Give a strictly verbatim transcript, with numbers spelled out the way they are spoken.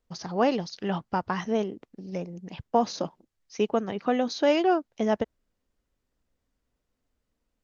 los abuelos, los papás del, del esposo. ¿Sí? Cuando dijo los suegros, ella